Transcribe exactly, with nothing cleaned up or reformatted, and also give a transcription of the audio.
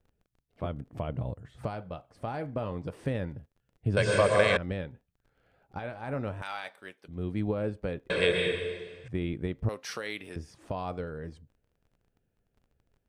Five five dollars. Five bucks. Five bones. A fin. He's like, fuck it, I'm in. I, I don't know how accurate the movie was, but it, they they portrayed his father as